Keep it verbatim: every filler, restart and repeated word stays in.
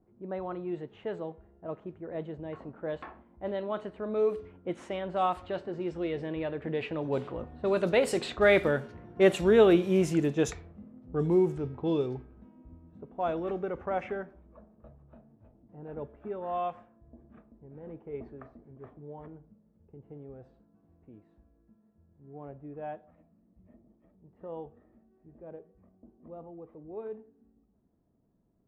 You may want to use a chisel. That'll keep your edges nice and crisp. And then once it's removed, it sands off just as easily as any other traditional wood glue. So with a basic scraper, it's really easy to just remove the glue. Just apply a little bit of pressure, and it'll peel off, in many cases, in just one continuous piece. You want to do that until you've got it level with the wood.